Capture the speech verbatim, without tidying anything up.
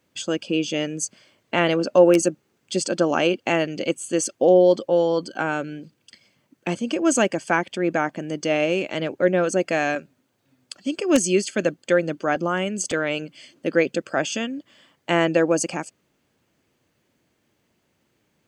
special occasions, and it was always a just a delight. And it's this old, old, um, I think it was like a factory back in the day, and it, or no, it was like a, I think it was used for the, during the bread lines during the Great Depression, and there was a cafe